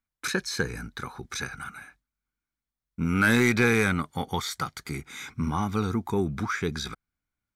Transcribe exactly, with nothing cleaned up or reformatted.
přece jen trochu přehnané. Nejde jen o ostatky, mávl rukou Bušek zve.